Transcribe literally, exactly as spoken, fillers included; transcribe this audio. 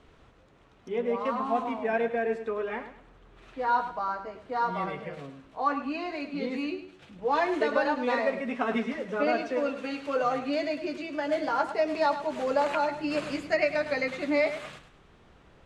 ये देखिए बहुत ही प्यारे प्यारे स्टोल हैं। क्या बात है, क्या बात है। और ये देखिए जी वन डबल करके दिखा दीजिए। बिल्कुल बिल्कुल। और ये देखिए जी, मैंने लास्ट टाइम भी आपको बोला था कि ये इस तरह का कलेक्शन है।